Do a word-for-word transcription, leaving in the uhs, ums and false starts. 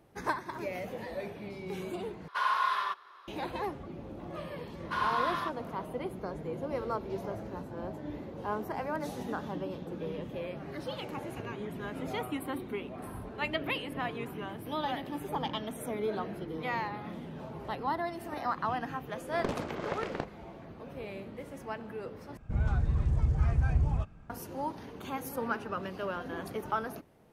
Yes, I agree. uh, let's show the class. Today's Thursday, so we have a lot of useless classes. Um, so everyone is just not having it today, okay? Actually, the classes are not useless. It's just useless breaks. Like the break is not useless. No, like the classes are like unnecessarily long today. Yeah. Like why do I need so many hour, hour and a half lessons? Okay, this is one group. So our school cares so much about mental wellness. It's honestly